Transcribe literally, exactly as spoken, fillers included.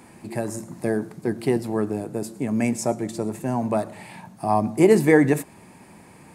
because their their kids were the, the you know main subjects of the film. But um, it is very difficult.